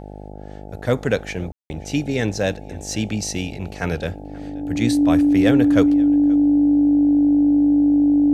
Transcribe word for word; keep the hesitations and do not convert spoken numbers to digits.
a co-production between T V N Z and C B C in Canada, produced by Fiona Cope.